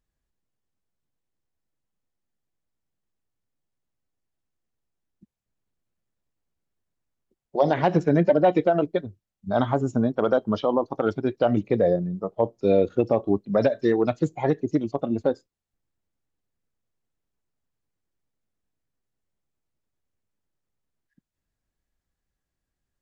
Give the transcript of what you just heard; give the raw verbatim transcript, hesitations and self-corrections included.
وانا حاسس ان انت بدات تعمل كده. يعني انا حاسس ان انت بدات ما شاء الله الفتره اللي فاتت تعمل كده، يعني انت تحط خطط وبدات ونفذت حاجات كتير الفتره اللي فاتت.